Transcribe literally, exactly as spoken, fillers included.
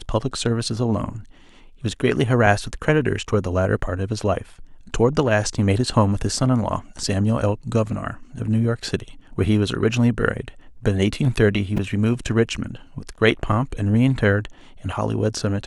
public services alone. He was greatly harassed with creditors toward the latter part of his life. Toward the last, he made his home with his son-in-law, Samuel L. Gouverneur of New York City, where he was originally buried. But in eighteen thirty, he was removed to Richmond with great pomp and reinterred in Hollywood Cemetery.